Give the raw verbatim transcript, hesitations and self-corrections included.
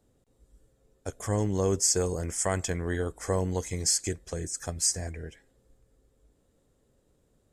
A chrome load sill and front and rear chrome-looking skid plates come standard.